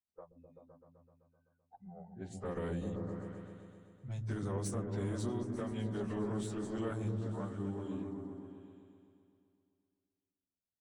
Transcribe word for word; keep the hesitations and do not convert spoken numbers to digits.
Estar ahí. Me interesa bastante eso, también ver los rostros de la gente cuando voy